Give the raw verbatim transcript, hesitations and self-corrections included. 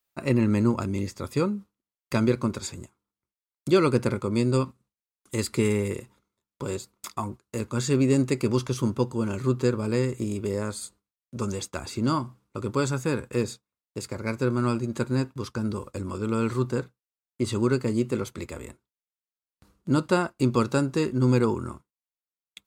en el menú Administración, cambiar contraseña. Yo lo que te recomiendo es que, pues, aunque es evidente que busques un poco en el router, ¿vale? Y veas dónde está. Si no, lo que puedes hacer es descargarte el manual de internet buscando el modelo del router y seguro que allí te lo explica bien. Nota importante número uno.